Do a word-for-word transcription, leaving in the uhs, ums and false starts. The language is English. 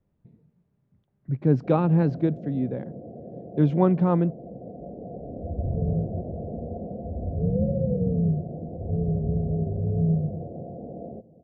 because God has good for you there. There's one common